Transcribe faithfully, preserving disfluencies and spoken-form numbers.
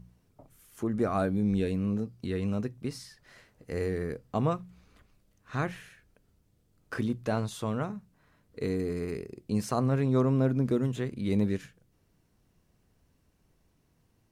full bir albüm yayınladık, yayınladık biz. Ee, ama her klipten sonra e, insanların yorumlarını görünce yeni bir